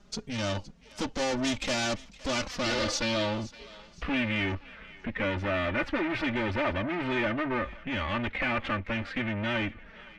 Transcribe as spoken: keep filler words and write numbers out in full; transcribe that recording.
you know, football recap, Black Friday sales preview, because uh, that's what usually goes up. I'm usually, I remember, you know, on the couch on Thanksgiving night,